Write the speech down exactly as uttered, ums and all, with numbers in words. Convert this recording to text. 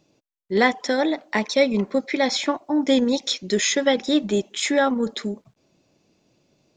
L'atoll accueille une population endémique de chevaliers des Tuamotu.